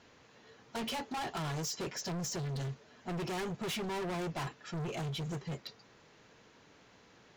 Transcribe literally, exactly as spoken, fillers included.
I kept my eyes fixed on the cylinder and began pushing my way back from the edge of the pit.